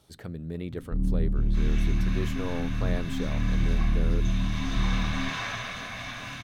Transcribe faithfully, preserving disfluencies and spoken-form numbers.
come in many different flavors. There's the traditional clamshell, and then there